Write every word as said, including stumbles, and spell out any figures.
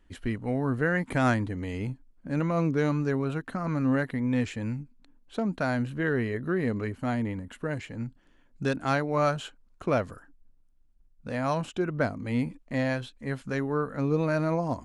These people were very kind to me, and among them there was a common recognition, sometimes very agreeably finding expression, that I was clever. They all stood about me as if they were a little at a loss.